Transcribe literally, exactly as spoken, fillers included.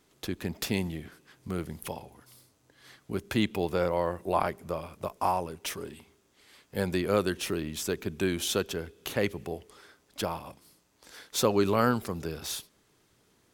to continue moving forward with people that are like the, the olive tree and the other trees that could do such a capable job. So we learn from this